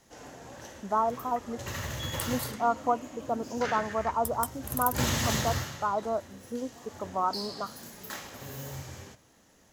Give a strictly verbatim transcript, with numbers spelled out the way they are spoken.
weil halt nicht, nicht äh, vorsichtig damit umgegangen wurde. Also erstens mal sind die komplett beide süchtig geworden nach